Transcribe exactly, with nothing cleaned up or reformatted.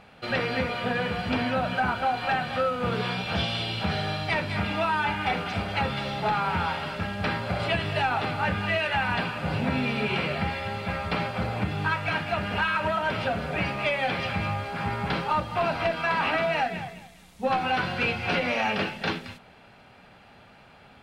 What I've been dead.